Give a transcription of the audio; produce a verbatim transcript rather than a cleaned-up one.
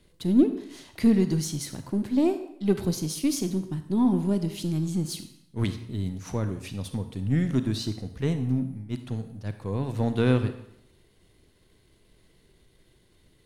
tenu, que le dossier soit complet. Le processus est donc maintenant en voie de finalisation. Oui, et une fois le financement obtenu, le dossier complet, nous mettons d'accord vendeurs